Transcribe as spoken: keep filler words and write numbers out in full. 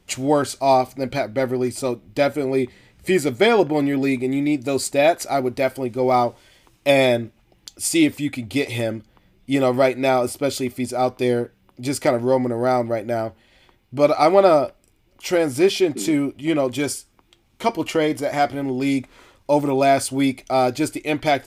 worse off than Pat Beverly. So definitely, if he's available in your league and you need those stats, I would definitely go out and see if you could get him, you know, right now, especially if he's out there just kind of roaming around right now. But I want to transition to, you know, just a couple trades that happened in the league over the last week, uh, just the impact